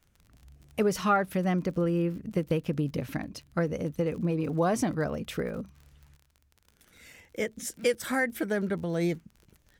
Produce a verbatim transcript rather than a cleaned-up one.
it was hard for them to believe that they could be different, or that, that it, maybe it wasn't really true. It's it's hard for them to believe